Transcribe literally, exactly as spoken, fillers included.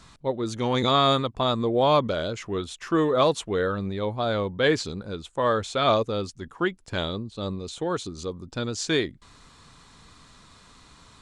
What was going on upon the Wabash was true elsewhere in the Ohio Basin as far south as the creek towns on the sources of the Tennessee.